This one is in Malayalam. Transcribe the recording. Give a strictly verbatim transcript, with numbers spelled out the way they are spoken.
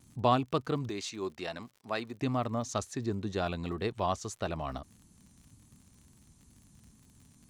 ബാൽപക്രം ദേശീയോദ്യാനം വൈവിധ്യമാർന്ന സസ്യജന്തുജാലങ്ങളുടെ വാസസ്ഥലമാണ്.